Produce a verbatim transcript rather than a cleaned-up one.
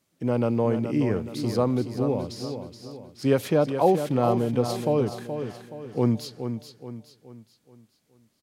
in einer neuen Ehe, zusammen mit Boas. Sie erfährt Aufnahme in das Volk und